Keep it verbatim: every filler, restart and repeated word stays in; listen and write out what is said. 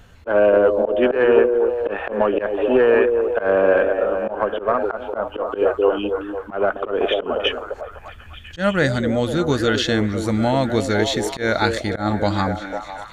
مدیر حمایتی مهاجران هستم جامعه یدویی مددکار اجتماعی شما. جناب ریحانی، موضوع گزارش امروز ما گزارشی است که اخیراً با هم